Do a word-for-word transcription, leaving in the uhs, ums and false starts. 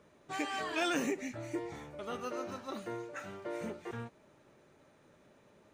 Tuh, tuh, tuh, tuh.